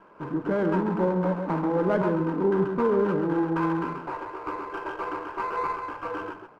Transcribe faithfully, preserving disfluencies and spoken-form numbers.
ìkẹrù bọmọ àmọ́ ọlájẹ ní oṣù.